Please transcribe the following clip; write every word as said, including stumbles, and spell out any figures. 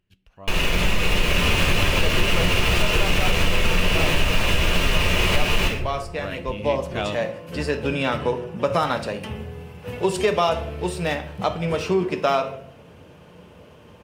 के पास कहने को बहुत कुछ है जिसे दुनिया को बताना चाहिए। उसके बाद उसने अपनी मशहूर किताब